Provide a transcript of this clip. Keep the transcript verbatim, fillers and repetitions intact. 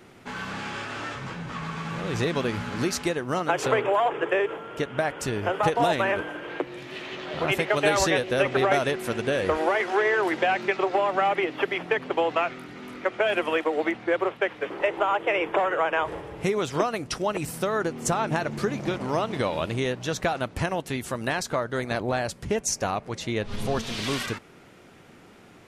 Well, he's able to at least get it running. That's so lost it, dude. Get back to pit fault, lane. Man. I think when down, they see it, that'll be right, about it for the day. The right rear, we backed into the wall, Robbie. It should be fixable, not competitively, but we'll be able to fix it. It's not, I can't even start it right now. He was running twenty-third at the time, had a pretty good run going. He had just gotten a penalty from NASCAR during that last pit stop, which he had forced him to move to